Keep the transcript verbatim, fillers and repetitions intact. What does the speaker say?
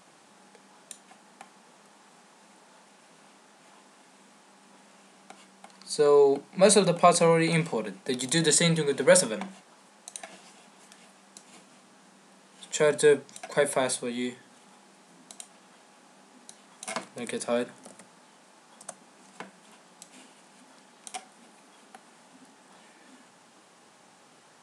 So most of the parts are already imported. Did you do the same thing with the rest of them? Try to do it quite fast for you. Don't get tired.